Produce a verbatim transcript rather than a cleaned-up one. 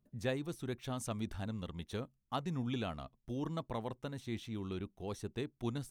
ജൈവ സുരക്ഷാ സംവിധാനം നിർമ്മിച്ച് അതിനുള്ളിലാണ് പൂർണ്ണ പ്രവർത്തനശേഷിയുള്ളൊരു കോശത്തെ പുനഃ